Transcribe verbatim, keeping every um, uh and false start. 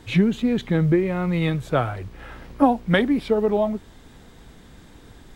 juicy as can be on the inside. Oh, maybe serve it along with